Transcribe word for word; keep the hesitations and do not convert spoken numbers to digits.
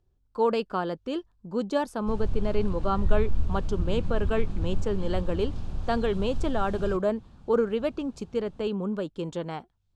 கோடைக்காலத்தில், குஜ்ஜார் சமூகத்தினரின் முகாம்கள் மற்றும் மேய்ப்பர்கள் மேய்ச்சல் நிலங்களில் தங்கள் மேய்ச்சல் ஆடுகளுடன் ஒரு ரிவெட்டிங் சித்திரத்தை முன்வைக்கின்றன.